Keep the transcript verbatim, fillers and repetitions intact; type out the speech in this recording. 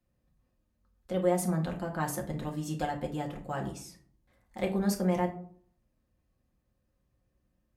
Trebuia să mă întorc acasă pentru o vizită la pediatru cu Alice. Recunosc că mi-era